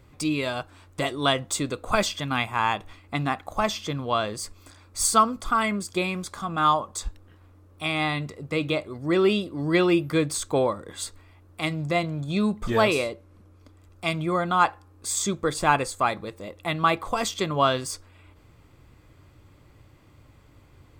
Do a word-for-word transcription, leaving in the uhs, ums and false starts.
idea that led to the question I had, and that question was, sometimes games come out and they get really, really good scores, and then you play yes. it and you're not super satisfied with it. And my question was,